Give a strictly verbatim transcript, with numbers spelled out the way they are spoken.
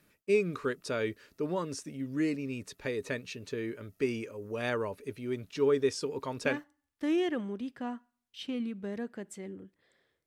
in crypto, the ones that you really need to pay attention to and be aware of if you enjoy this sort of content. Da, tăie rămurica și eliberă cățelul.